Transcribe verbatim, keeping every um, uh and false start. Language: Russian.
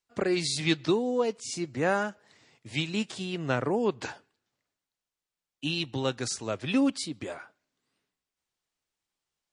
произведу от тебя великий народ и благословлю тебя,